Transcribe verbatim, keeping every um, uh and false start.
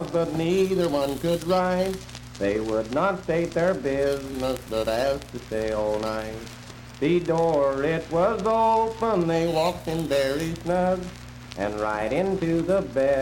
but neither one could write. They would not state their business, but asked to stay all night. The door, it was open, they walked in very snug, and right into the bed.